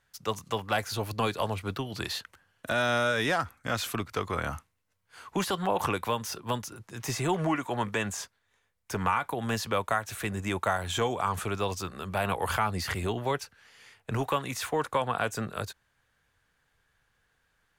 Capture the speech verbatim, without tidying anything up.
Dat, dat blijkt alsof het nooit anders bedoeld is. Uh, ja, ja, zo voel ik het ook wel, ja. Hoe is dat mogelijk? Want, want het is heel moeilijk om een band te maken, om mensen bij elkaar te vinden die elkaar zo aanvullen dat het een, een bijna organisch geheel wordt. En hoe kan iets voortkomen uit een... Uit